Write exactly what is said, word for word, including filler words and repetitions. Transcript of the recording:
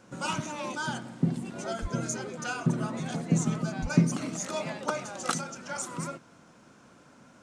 Back on the man. So if there is any doubt about the efficacy of their plates, stop and wait until such adjustments are